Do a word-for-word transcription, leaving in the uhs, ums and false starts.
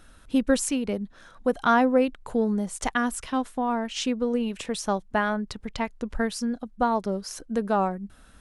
He proceeded, with irate coolness, to ask how far she believed herself bound to protect the person of Baldos, the guard.